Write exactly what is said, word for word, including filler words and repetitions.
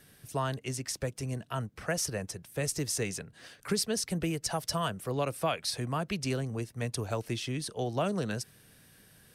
Lifeline is expecting an unprecedented festive season. Christmas can be a tough time for a lot of folks who might be dealing with mental health issues or loneliness.